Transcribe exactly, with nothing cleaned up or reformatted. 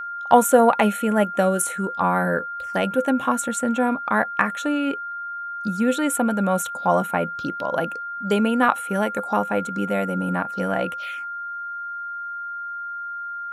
Also, I feel like those who are plagued with imposter syndrome are actually usually some of the most qualified people. Like, they may not feel like they're qualified to be there. They may not feel like